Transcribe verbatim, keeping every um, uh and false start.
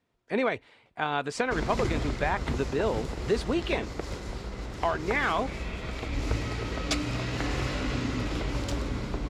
Anyway, uh, the Senate Republicans who backed the bill this weekend are now